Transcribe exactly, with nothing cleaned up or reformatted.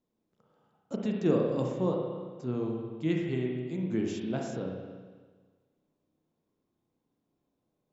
A tutor offered to give him English lesson.